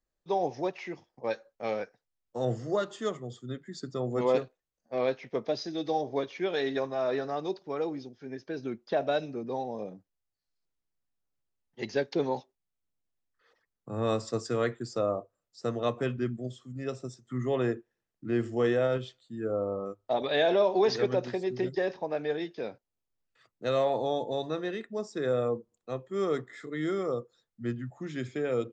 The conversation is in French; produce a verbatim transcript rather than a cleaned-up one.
Non, en voiture. Ouais, ouais, En voiture, je m'en souvenais plus que c'était en ouais. voiture. Ah ouais, tu peux passer dedans en voiture et il y en a, il y en a un autre, voilà, où ils ont fait une espèce de cabane dedans. euh. Exactement. Ah, ça, c'est vrai que ça, ça me rappelle des bons souvenirs. Ça, c'est toujours les, les voyages qui, euh, Ah bah, et alors, où qui est-ce que tu as ramènent des traîné tes souvenirs. guêtres en Amérique? Alors, en, en Amérique, moi, c'est euh, un peu euh, curieux, euh, mais du coup, j'ai fait euh,